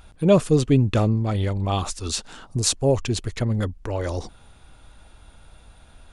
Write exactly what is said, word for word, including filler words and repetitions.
Enough has been done, my young masters, and the sport is becoming a broil.